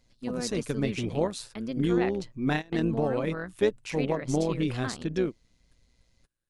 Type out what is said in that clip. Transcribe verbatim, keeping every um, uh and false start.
You for the sake of making horse, mule, man, and boy fit for what more he has to do.